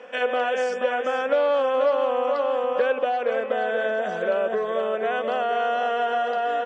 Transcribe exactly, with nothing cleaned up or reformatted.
مست منو دلبر مهربون من